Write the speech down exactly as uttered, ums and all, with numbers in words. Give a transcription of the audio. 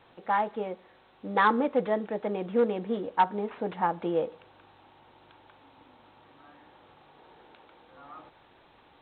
निकाय के नामित जनप्रतिनिधियों ने भी अपने सुझाव दिए।